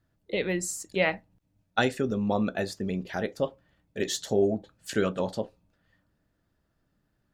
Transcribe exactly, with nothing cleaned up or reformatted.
It was, yeah. I feel the mum is the main character, but it's told through her daughter.